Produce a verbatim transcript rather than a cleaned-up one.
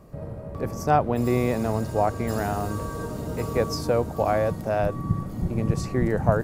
If it's not windy and no one's walking around, it gets so quiet that you can just hear your heart